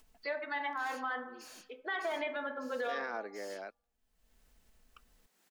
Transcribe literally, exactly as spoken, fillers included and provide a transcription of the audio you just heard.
क्योंकि मैंने हार मान ली, इतना कहने पे मैं तुमको मैं जवाब हार गया यार।